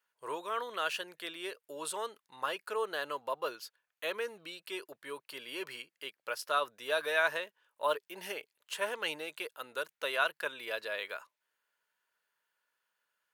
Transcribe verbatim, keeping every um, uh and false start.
रोगाणुनाशन के लिए ozone micro nano bubbles M N B के उपयोग के लिए भी एक प्रस्ताव दिया गया है और इन्हें छह महीने के अंदर तैयार कर लिया जाएगा।